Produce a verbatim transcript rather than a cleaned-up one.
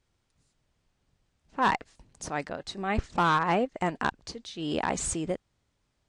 five. So I go to my five and up to G. I see that